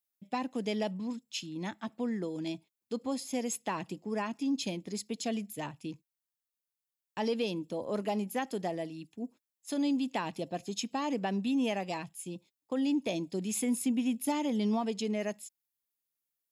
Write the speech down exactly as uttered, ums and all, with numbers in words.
nel Parco della Burcina a Pollone, dopo essere stati curati in centri specializzati. All'evento, organizzato dalla LIPU, sono invitati a partecipare bambini e ragazzi con l'intento di sensibilizzare le nuove generazioni